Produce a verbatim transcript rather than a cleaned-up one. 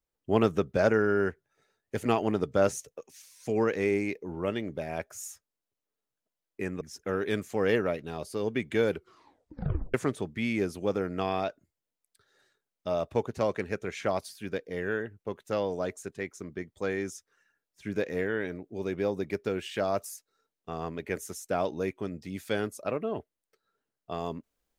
one of the better, if not one of the best four A running backs in the, or in four A right now. So it'll be good. The difference will be is whether or not uh, Pocatello can hit their shots through the air. Pocatello likes to take some big plays through the air, and will they be able to get those shots um, against the stout Lakeland defense? I don't know. Um,